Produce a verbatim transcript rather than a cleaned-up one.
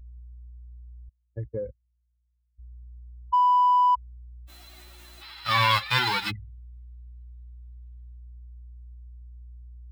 Okay. اه حلوة دي.